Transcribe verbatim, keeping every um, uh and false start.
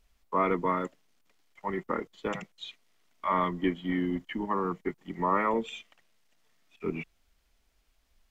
divided by twenty-five cents um, gives you two hundred fifty miles. So just